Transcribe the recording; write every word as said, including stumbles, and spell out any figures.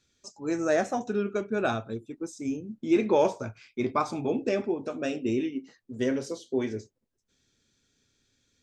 coisas a essa altura do campeonato. Aí eu fico assim, e ele gosta. Ele passa um bom tempo também dele vendo essas coisas.